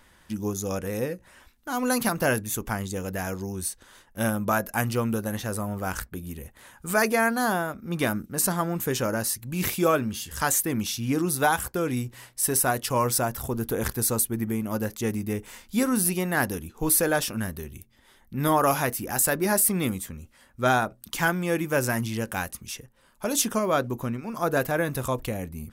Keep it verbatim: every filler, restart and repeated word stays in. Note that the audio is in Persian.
گذاره معمولا کمتر از بیست و پنج دقیقه در روز باید انجام دادنش از همون وقت بگیره. وگرنه میگم مثل همون فشار است، بی خیال میشی، خسته میشی. یه روز وقت داری سه ساعت چهار ساعت خودتو اختصاص بدی به این عادت جدیده، یه روز دیگه نداری، حوصله‌شو نداری، ناراحتی، عصبی هستی، نمیتونی و کم میاری و زنجیره قطع میشه. حالا چیکار باید بکنیم؟ اون عادت رو انتخاب کردیم،